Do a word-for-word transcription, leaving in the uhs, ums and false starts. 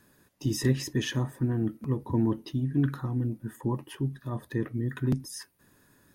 Die sechs beschafften Lokomotiven kamen bevorzugt auf der Mügliz